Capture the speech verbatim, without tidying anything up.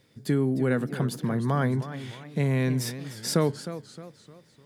do whatever comes to my mind. And so